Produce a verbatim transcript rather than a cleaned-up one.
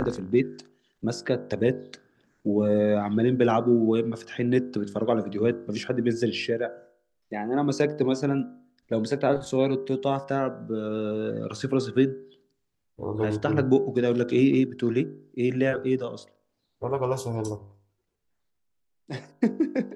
في البيت ماسكه التابات وعمالين بيلعبوا، واما فاتحين النت بيتفرجوا على فيديوهات، مفيش حد بينزل الشارع. يعني انا مسكت مثلا، لو مسكت عيل صغير قلت له تعرف تلعب آه، رصيف رصيفين، والله هيفتح لك ممكن. بقه كده يقول لك ايه ايه بتقول ايه ايه اللعب ايه ده اصلا. يقول لك الله يسهل لك.